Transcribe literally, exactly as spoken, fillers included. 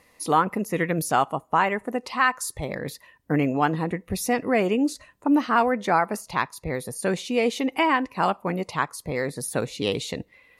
Sloan considered himself a fighter for the taxpayers, earning one hundred percent ratings from the Howard Jarvis Taxpayers Association and California Taxpayers Association.